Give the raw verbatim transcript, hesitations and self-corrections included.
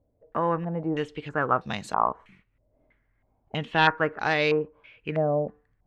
oh, I'm going to do this because I love myself. In fact, like I, you know,